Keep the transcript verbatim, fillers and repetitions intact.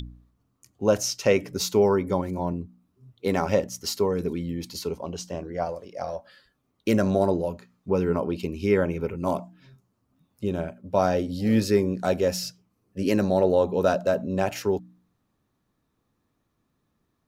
let's take the story going on in our heads, the story that we use to sort of understand reality, our inner monologue, whether or not we can hear any of it or not. You know, by using, I guess, the inner monologue or that that natural